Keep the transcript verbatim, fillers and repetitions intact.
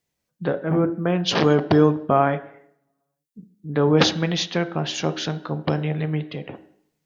The abutments were built by the Westminster Construction Company Limited.